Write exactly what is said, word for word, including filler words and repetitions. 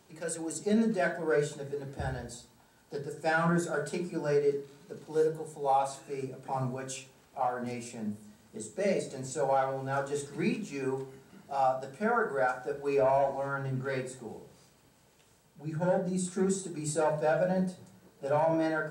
because it was in the Declaration of Independence that the founders articulated the political philosophy upon which our nation is based. And so I will now just read you uh, the paragraph that we all learned in grade school. We hold these truths to be self-evident, that all men are